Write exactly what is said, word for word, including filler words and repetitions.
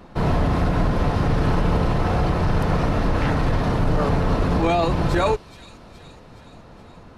Well, Joe...